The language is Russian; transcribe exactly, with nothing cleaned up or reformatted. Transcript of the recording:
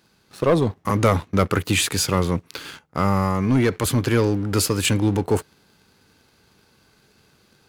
Сразу? А, да, да, практически сразу. А, ну, я посмотрел достаточно глубоко в